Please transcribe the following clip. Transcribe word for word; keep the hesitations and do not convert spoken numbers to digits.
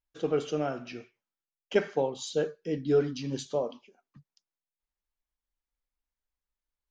questo personaggio, che forse è di origine storica.